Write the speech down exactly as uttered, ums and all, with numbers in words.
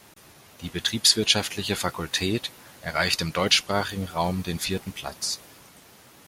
Die Betriebswirtschaftliche Fakultät erreicht im deutschsprachigen Raum den vierten Platz.